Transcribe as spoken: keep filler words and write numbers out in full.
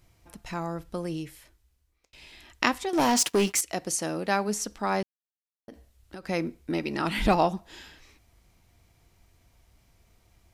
The power of belief. After last week's episode, I was surprised. Okay, maybe not at all.